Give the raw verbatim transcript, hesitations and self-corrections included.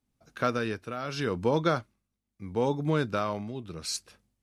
Kada je tražio Boga, Bog mu je dao mudrost.